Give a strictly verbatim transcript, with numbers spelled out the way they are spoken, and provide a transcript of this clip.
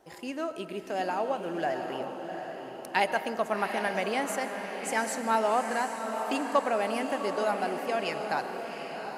Ejido y Cristo de la Agua de Olula del Río. A estas cinco formaciones almerienses se han sumado otras cinco provenientes de toda Andalucía Oriental.